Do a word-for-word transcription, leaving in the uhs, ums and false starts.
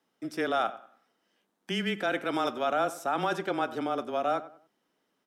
TV కార్యక్రమాల ద్వారా, సామాజిక మాధ్యమాల ద్వారా